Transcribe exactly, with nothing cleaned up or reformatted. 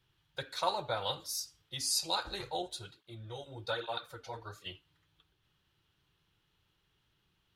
The color balance is slightly altered in normal daylight photography.